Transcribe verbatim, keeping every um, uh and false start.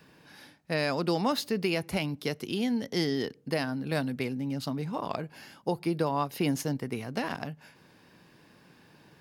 Och då måste det tänket in i den lönebildningen som vi har. Och idag finns inte det där.